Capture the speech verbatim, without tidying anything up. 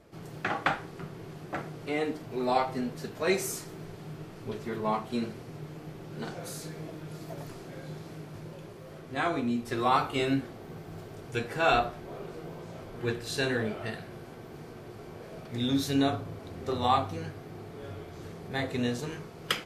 and locked into place with your locking nuts. Now we need to lock in the cup with the centering pin. We loosen up the locking mechanism